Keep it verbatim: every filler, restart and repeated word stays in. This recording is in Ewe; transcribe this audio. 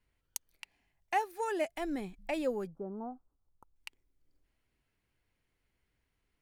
Evo le eme eye wòdze ŋɔ.